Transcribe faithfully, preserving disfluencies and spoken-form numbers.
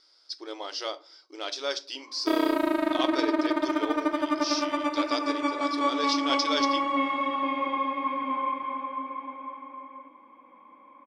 spunem așa, în același timp să apere drepturile omului și tratatele internaționale și în același timp